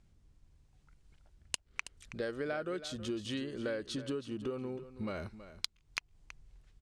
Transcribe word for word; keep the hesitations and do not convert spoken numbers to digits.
Ɖevi la ɖo tsi dzodzoe le tsidzodzoeɖonu me.